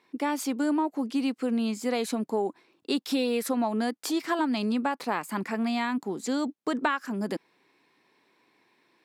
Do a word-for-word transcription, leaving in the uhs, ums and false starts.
गासिबो मावख'गिरिफोरनि जिराय समखौ एखे समावनो थि खालामनायनि बाथ्रा सानखांनाया आंखौ जोबोद बाखांहोदों।